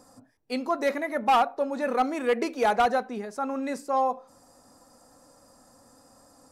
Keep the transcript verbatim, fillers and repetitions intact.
इनको देखने के बाद तो मुझे रमी रेड्डी की याद आ जाती है। सन उन्नीस सौ